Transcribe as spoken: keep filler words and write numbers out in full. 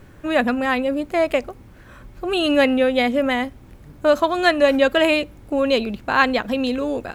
หนูอยากทำงานไงพี่เต้แกก็เขามีเงินเยอะแยะใช่ไหมเออเขาก็เงินเดือนเยอะก็เลยกูเนี่ยอยู่ที่บ้านอยากให้มีลูกอ่ะ